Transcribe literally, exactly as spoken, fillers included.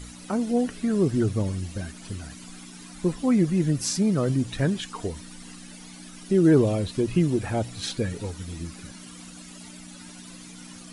I won't hear of your going back tonight, before you've even seen our new tennis court. He realized that he would have to stay over the weekend.